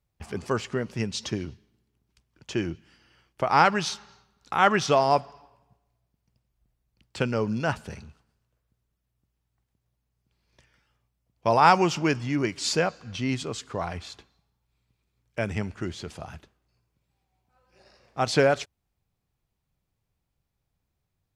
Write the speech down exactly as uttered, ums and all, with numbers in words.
In First Corinthians two, two. For I, res- I resolved to know nothing while I was with you except Jesus Christ and Him crucified. I'd say that's